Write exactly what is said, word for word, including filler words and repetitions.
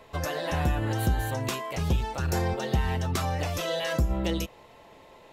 Pala, nagsusungit kahit parang wala namang dahilan. Galit